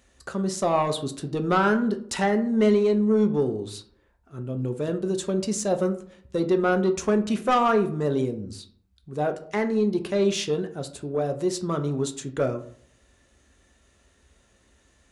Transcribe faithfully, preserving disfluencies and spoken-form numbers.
Commissars was to demand ten million rubles, and on November the twenty-seventh they demanded twenty-five millions, without any indication as to where this money was to go.